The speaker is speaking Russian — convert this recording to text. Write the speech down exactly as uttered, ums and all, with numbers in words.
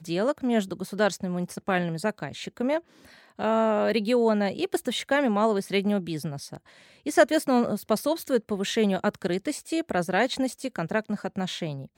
сделок между государственными и муниципальными заказчиками региона и поставщиками малого и среднего бизнеса. И, соответственно, он способствует повышению открытости, прозрачности контрактных отношений.